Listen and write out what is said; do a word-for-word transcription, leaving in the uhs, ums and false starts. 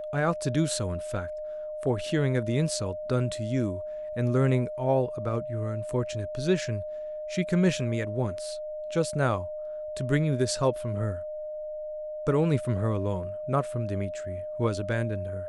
I ought to do so, in fact, for hearing of the insult done to you and learning all about your unfortunate position, she commissioned me at once, just now, to bring you this help from her. But only from her alone, not from Dmitri, who has abandoned her.